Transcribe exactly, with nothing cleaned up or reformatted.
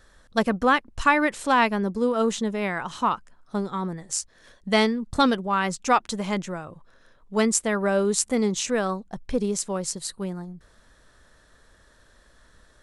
Like a black pirate flag on the blue ocean of air, a hawk hung ominous. Then, plummet-wise, dropped to the hedgerow, whence there rose, thin and shrill, a piteous voice of squealing.